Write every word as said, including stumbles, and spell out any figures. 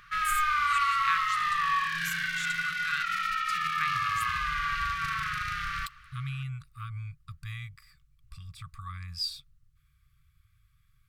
I mean, I'm a big Pulitzer Prize